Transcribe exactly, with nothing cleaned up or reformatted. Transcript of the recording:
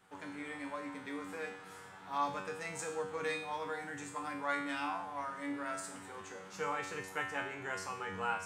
computing and what you can do with it. Uh, but the things that we're putting all of our energies behind right now are ingress and field trip. So I should expect to have ingress on my glass